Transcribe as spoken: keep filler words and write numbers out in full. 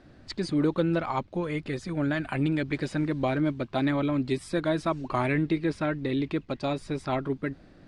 इस वीडियो के अंदर आपको एक ऐसी ऑनलाइन अर्निंग एप्लीकेशन के बारे में बताने वाला हूं जिससे गाइस आप गारंटी के साथ डेली के पचास से साठ रुपए